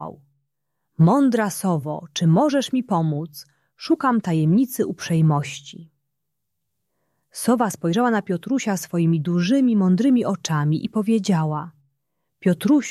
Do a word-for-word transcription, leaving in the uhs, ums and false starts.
Mądra sowo, czy możesz mi pomóc? Szukam tajemnicy uprzejmości. Sowa spojrzała na Piotrusia swoimi dużymi, mądrymi oczami i powiedziała: Piotrusiu,